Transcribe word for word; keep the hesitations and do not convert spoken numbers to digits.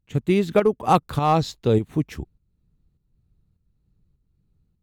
چٔھتیٖس گَڑُک اکھ خاص طائفہٕ چھُ۔